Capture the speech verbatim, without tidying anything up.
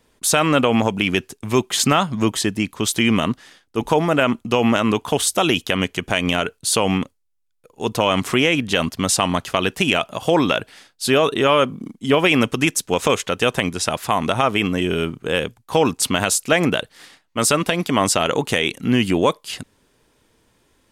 sen när de har blivit vuxna, vuxit i kostymen, då kommer de, de ändå kosta lika mycket pengar som att ta en free agent med samma kvalitet håller. Så jag, jag, jag var inne på ditt spår först, att jag tänkte så här, fan, det här vinner ju eh, Colts med hästlängder. Men sen tänker man så här, okej, okay, New York,